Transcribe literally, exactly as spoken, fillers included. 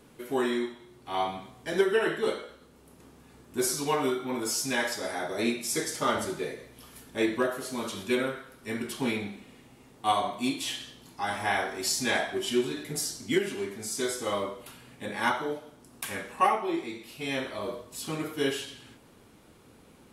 for you, um, and they're very good. This is one of the, one of the snacks that I have. I eat six times a day. I eat breakfast, lunch, and dinner. In between um, each, I have a snack, which usually cons usually consists of an apple and probably a can of tuna fish